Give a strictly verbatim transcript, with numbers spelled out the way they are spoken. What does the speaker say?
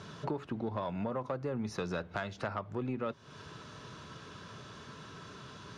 گفتگوها ما را قادر می‌سازد پنج تحولی را